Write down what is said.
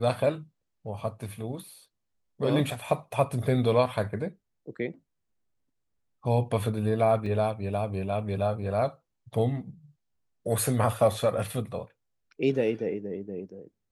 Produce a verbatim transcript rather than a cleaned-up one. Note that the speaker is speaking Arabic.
دخل وحط فلوس، بيقول لي اه. مش هتحط، حط ميتين دولار حاجه كده. اوكي. هوبا فضل يلعب يلعب يلعب يلعب يلعب يلعب، بوم، وصل مع خمستاشر ألف دولار. ايه ده ايه ده ايه ده ايه ده ايه ده؟